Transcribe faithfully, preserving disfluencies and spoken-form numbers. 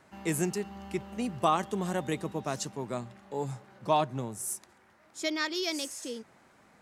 Isn't it? कितनी बार तुम्हारा breakup और पैचअप होगा? Oh, God knows. Shanali, your next change.